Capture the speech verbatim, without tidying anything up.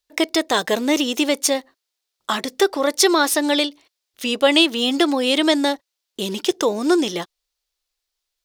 Market തകർന്ന രീതി വെച്ച് അടുത്ത കുറച്ച് മാസങ്ങളിൽ വിപണി വീണ്ടും ഉയരുമെന്ന് എനിക്ക് തോന്നുന്നില്ല.